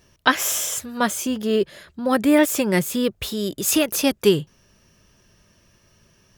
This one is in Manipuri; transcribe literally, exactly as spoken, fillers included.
ꯑꯁ, ꯃꯁꯤꯒꯤ ꯃꯣꯗꯦꯜꯁꯤꯡ ꯑꯁꯤ ꯐꯤ ꯏꯁꯦꯠ ꯁꯦꯠꯇꯦ꯫